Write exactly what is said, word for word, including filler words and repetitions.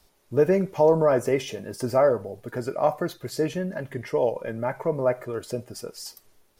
Living polymerization is desirable because it offers precision and control in macromolecular synthesis.